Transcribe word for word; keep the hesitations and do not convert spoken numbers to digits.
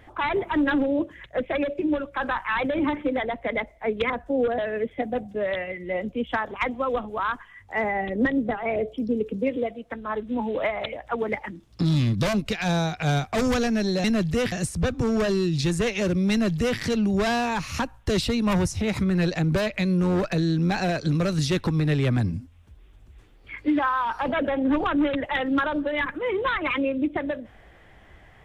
قال أنه سيتم القضاء عليها خلال ثلاث أيام بسبب انتشار العدوى، وهو منبع تي بي الكبير الذي تم ردمه أول أمس. دونك أولا من الداخل أسباب هو الجزائر من الداخل، وحتى شيء ما هو صحيح من الأنباء أنه المرض جاكم من اليمن. لا أبدا، هو من المرض يعني بسبب